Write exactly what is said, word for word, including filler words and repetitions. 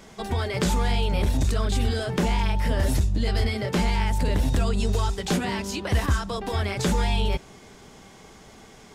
Up on that train and don't you look back, cause living in the past could throw you off the tracks. You better hop up on that train and